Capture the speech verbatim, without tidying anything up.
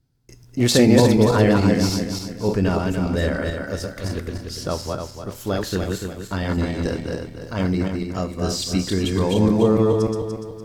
You're saying multiple ironies open up from there as a kind of self-reflexive irony, the, the, the irony of the speaker's role in the world.